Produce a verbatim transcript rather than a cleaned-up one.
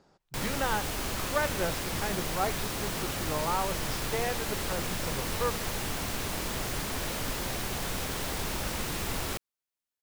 Do not credit us the kind of righteousness which would allow us to stand in the presence of a perfect